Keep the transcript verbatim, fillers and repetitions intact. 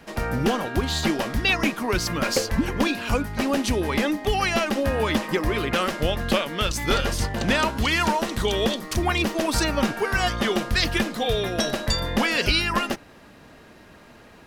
Want to wish you a Merry Christmas. We hope you enjoy, and boy oh boy, you really don't want to miss this. Now we're on call twenty-four seven. We're at your beck and call. We're here and